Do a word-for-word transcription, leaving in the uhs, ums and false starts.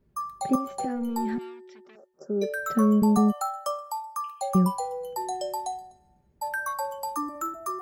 Please tell me how to get to Tangmyeong.